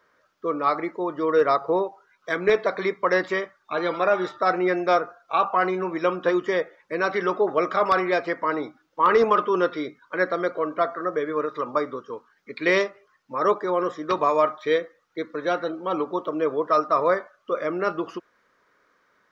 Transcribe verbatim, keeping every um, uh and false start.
તો નાગરિકો જોડે રાખો, એમને તકલીફ પડે છે। આજે અમારા વિસ્તારની અંદર આ પાણીનું વિલંબ થયું છે, એનાથી લોકો વલખા મારી રહ્યા છે, પાણી પાણી મળતું નથી અને તમે કોન્ટ્રાક્ટરને બે બે વર્ષ લંબાઈ દો છો। એટલે મારો કહેવાનો સીધો ભાવાર્થ છે કે પ્રજાતંત્રમાં લોકો તમને વોટ આલતા હોય તો એમના દુઃખ